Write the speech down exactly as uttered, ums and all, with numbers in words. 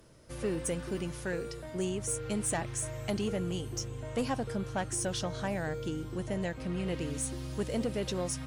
foods including fruit, leaves, insects, and even meat. They have a complex social hierarchy within their communities, with individuals